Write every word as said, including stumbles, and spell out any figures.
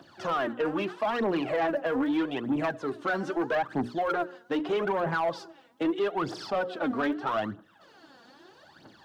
time, and we finally had a reunion. We had some friends that were back from Florida. They came to our house, and it was such a great time.